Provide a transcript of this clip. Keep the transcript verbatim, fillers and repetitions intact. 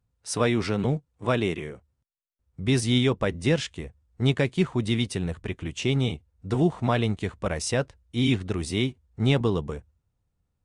свою жену, Валерию. Без ее поддержки никаких удивительных приключений двух маленьких поросят и их друзей не было бы.